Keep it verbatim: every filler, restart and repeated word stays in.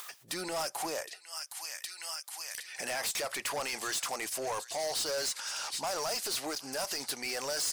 Do not quit. Do not quit. Do not quit. In Acts chapter twenty and verse twenty-four, Paul says, "My life is worth nothing to me unless